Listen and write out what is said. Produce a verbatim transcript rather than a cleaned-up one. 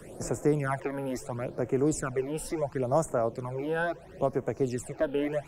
sostegno anche al Ministro, perché lui sa benissimo che la nostra autonomia, proprio perché è gestita bene,